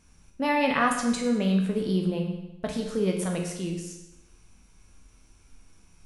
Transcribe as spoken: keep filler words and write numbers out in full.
Marian asked him to remain for the evening, but he pleaded some excuse.